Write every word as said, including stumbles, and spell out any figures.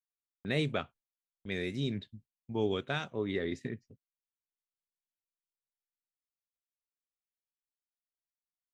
Neiva, Medellín, Bogotá o Villavicencio.